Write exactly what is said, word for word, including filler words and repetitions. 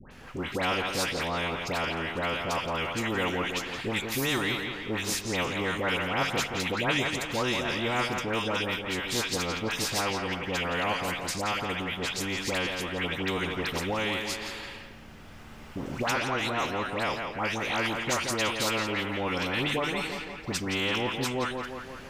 We grab a second line with Chad, and we grab a top line with Huberto, which in theory is, you know, you're a better matchup team, but now you have to play that. You have to build that into your system, of this is how we're going to generate offense. It's not going to be just these guys, we're going to do it in different ways. That might not work out. I, I would trust Yale Southern maybe more than anybody to be able to work